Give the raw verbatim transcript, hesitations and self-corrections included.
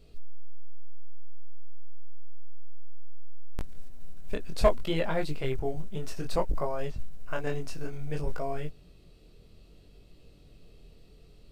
Fit the top gear outer cable into the top guide and then into the middle guide.